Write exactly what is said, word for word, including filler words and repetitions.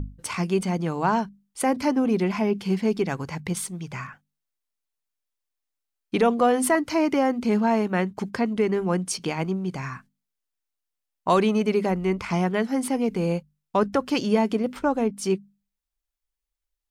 자기 자녀와 산타놀이를 할 계획이라고 답했습니다. 이런 건 산타에 대한 대화에만 국한되는 원칙이 아닙니다. 어린이들이 갖는 다양한 환상에 대해 어떻게 이야기를 풀어갈지